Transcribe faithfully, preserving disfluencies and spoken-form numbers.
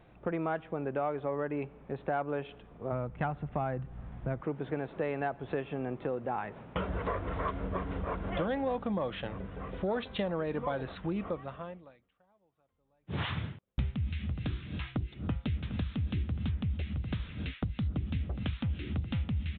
Pretty much when the dog is already established, uh, calcified, that croup is going to stay in that position until it dies. During locomotion, force generated by the sweep of the hind leg travels up the leg.